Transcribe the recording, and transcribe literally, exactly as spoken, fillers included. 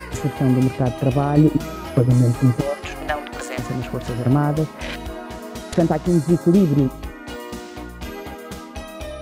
discussão do mercado de trabalho, pagamento de impostos, não de presença nas Forças Armadas. Portanto, há aqui um desequilíbrio